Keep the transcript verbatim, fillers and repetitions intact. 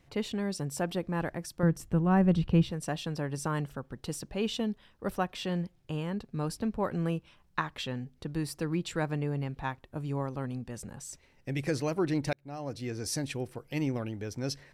practitioners and subject matter experts, the live education sessions are designed for participation, reflection, and, most importantly, action to boost the reach, revenue, and impact of your learning business. And because leveraging technology is essential for any learning business,